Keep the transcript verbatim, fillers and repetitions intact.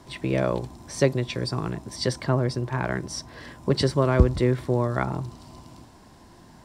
H B O signatures on it. It's just colors and patterns, which is what I would do for uh,